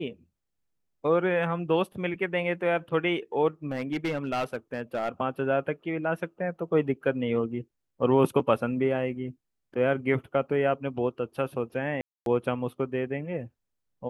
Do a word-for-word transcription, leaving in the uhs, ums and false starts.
और हम दोस्त मिलके देंगे तो यार थोड़ी और महंगी भी हम ला सकते हैं, चार पांच हजार तक की भी ला सकते हैं, तो कोई दिक्कत नहीं होगी। और वो उसको पसंद भी आएगी। तो यार गिफ्ट का तो ये आपने बहुत अच्छा सोचा है, वॉच हम उसको दे देंगे।